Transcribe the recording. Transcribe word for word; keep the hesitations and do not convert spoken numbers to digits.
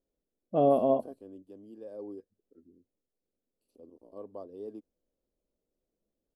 اه اه. فكانت جميلة أوي. كانوا أربع ليالي.